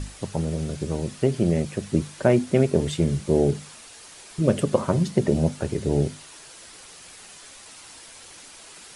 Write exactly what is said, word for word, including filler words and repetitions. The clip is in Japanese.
とかもなんだけど、ぜひね、ちょっと一回行ってみてほしいのと、今ちょっと話してて思ったけど、